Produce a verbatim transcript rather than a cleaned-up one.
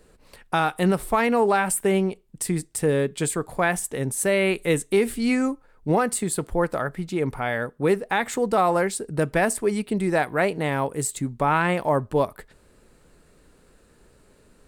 Uh, and the final last thing to to just request and say is, if you want to support the R P G Empire with actual dollars, the best way you can do that right now is to buy our book.